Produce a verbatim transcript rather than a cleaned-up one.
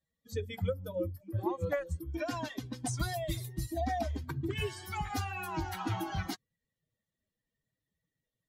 Ich wünsche viel Glück da unten. Auf geht's! drei, zwei, eins, viel Spaß!